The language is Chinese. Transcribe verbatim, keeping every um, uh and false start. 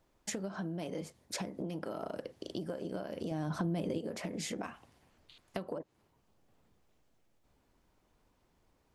是个很美的城，那个一个一个也很美的一个城市吧，在国。